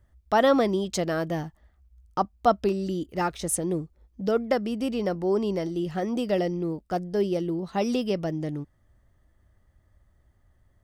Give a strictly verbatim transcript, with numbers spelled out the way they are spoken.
ಪರಮನೀಚನಾದ ಅಪ್ಪಪಿಳ್ಳಿ ರಾಕ್ಷಸನು ದೊಡ್ಡ ಬಿದಿರಿನ ಬೋನಿನಲ್ಲಿ ಹಂದಿಗಳನ್ನು ಕದ್ದೊಯ್ಯಲು ಹಳ್ಳಿಗೆ ಬಂದನು